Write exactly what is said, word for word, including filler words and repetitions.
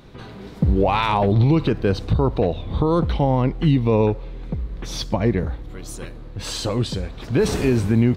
Wow, look at this purple Huracan Evo Spider. Pretty sick. So sick. This is the new